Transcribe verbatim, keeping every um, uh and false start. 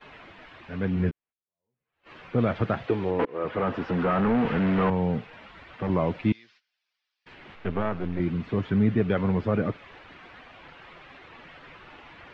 عملنا طلع فتحت امه فرانسيس انغانو انه طلعوا كيف الشباب اللي من السوشيال ميديا بيعملوا مصاري اكثر